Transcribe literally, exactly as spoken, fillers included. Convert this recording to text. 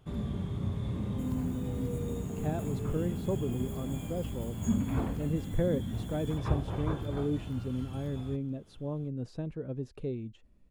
Cat was purring soberly on the threshold, and his parrot describing some strange evolutions in an iron ring that swung in the center of his cage.